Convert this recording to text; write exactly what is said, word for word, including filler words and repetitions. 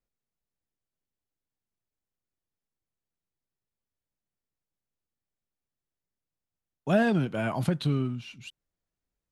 Ouais, mais bah, en fait, euh,